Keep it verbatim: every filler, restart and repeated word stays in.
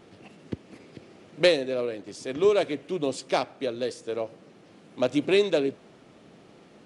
Bene De Laurentiis, è l'ora che tu non scappi all'estero, ma ti prenda le